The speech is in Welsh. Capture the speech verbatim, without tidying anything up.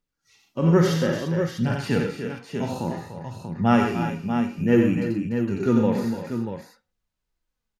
Ymrystell, natur, ochr, mai, newid, gymorth,